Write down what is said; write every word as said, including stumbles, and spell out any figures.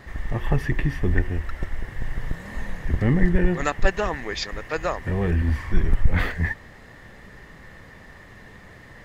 Ah, c'est qui ça derrière? C'est pas un mec derrière? On a pas d'armes, wesh, on a pas d'armes. Ah ouais, je sais.